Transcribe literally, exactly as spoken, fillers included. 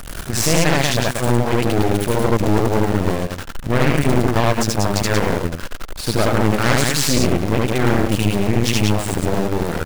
The same action that formed Waking in Florida Wonderland ran through the province of Ontario, so that when the ice receded, Waking and King Eugene for the World War.